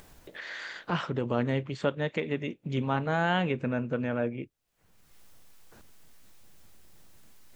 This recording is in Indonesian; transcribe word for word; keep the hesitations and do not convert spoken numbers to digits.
Ah, udah banyak episodenya kayak jadi gimana gitu nontonnya lagi.